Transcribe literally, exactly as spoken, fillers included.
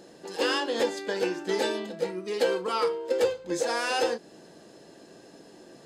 Outer space, then you get a rock beside